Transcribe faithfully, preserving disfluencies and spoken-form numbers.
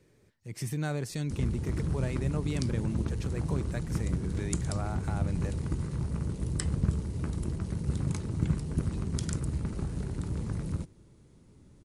Existe una versión que indica que por ahí de noviembre un muchacho de Coita que se dedicaba a vender